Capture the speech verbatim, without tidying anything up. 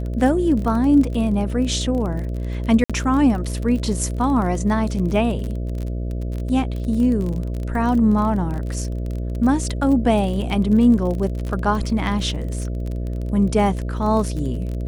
Though you bind in every shore, and your triumphs reach as far as night and day, yet you, proud monarchs, must obey and mingle with forgotten ashes, when death calls ye